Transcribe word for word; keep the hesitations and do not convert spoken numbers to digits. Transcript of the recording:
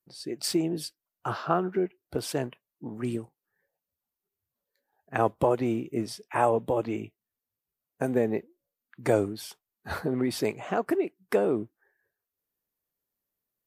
It seems one hundred percent real. Our body is our body, and then it goes. And we think, how can it go?